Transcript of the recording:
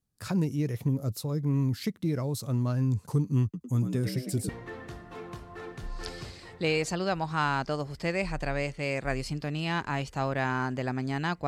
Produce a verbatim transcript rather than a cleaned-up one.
kann eine E-Rechnung erzeugen, schickt die raus an meinen Kunden und der schickt sie. Les saludamos a todos ustedes a través de Radio Sintonía a esta hora de la mañana.